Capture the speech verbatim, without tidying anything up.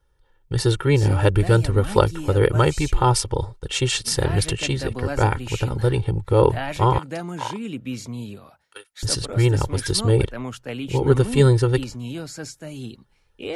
Missus Greenough had begun to reflect whether it might be possible that she should send Mister Cheesacre back without letting him go on. Missus Greenough was dismayed. What were the feelings of the